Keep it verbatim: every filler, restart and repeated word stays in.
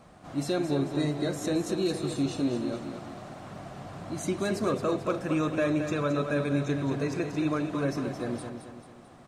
इसे हम बोलते हैं क्या, सेंसरी एसोसिएशन एरिया। इस सीक्वेंस में होता है, ऊपर थ्री होता है, नीचे वन होता है, फिर नीचे टू होता है, इसलिए थ्री वन टू ऐसे लिखते हैं।